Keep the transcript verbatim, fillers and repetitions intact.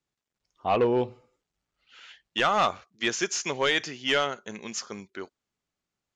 Hallo. Ja, wir sitzen heute hier in unserem Büro.